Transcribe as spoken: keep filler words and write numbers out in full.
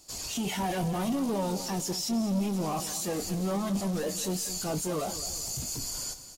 He had a minor role as a senior naval officer in Roland Emmerich's Godzilla.